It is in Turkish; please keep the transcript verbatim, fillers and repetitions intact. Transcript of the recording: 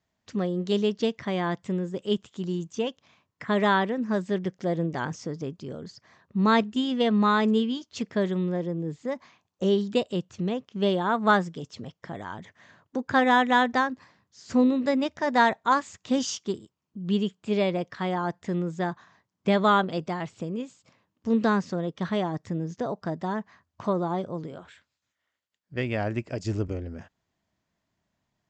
Unutmayın, gelecek hayatınızı etkileyecek kararın hazırlıklarından söz ediyoruz. Maddi ve manevi çıkarımlarınızı elde etmek veya vazgeçmek kararı. Bu kararlardan sonunda ne kadar az keşke biriktirerek hayatınıza devam ederseniz bundan sonraki hayatınızda o kadar kolay oluyor. Ve geldik acılı bölüme.